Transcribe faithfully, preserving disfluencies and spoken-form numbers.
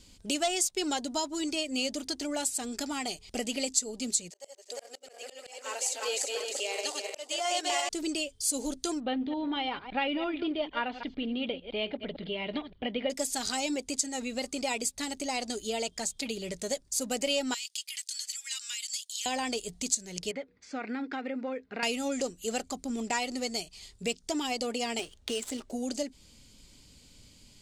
DYSP മധുബാബുവിന്റെ നേതൃത്വത്തിലുള്ള സംഘമാണ് പ്രതികളെ ചോദ്യം ചെയ്തത്. മാത്യുവിന്റെ സുഹൃത്തും ബന്ധുവുമായ റൈനോൾഡിന്റെ അറസ്റ്റ് പിന്നീട് രേഖപ്പെടുത്തുകയായിരുന്നു. പ്രതികൾക്ക് സഹായം എത്തിച്ചെന്ന വിവരത്തിന്റെ അടിസ്ഥാനത്തിലായിരുന്നു ഇയാളെ കസ്റ്റഡിയിലെടുത്തത്. സുഭദ്രയെ മയക്കിക്കിടത്തുന്നതിനുള്ള മരുന്ന് ഇയാളാണ് എത്തിച്ചു നൽകിയത്. സ്വർണം കവരുമ്പോൾ റൈനോൾഡും ഇവർക്കൊപ്പം ഉണ്ടായിരുന്നുവെന്ന് വ്യക്തമായതോടെയാണ് കേസിൽ കൂടുതൽ